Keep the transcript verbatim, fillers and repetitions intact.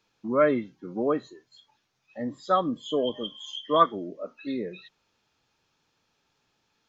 raised voices, and some sort of struggle appeared.